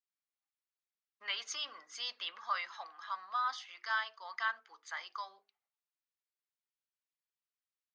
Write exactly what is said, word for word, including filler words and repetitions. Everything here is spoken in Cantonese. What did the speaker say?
你知唔知點去紅磡孖樹街嗰間缽仔糕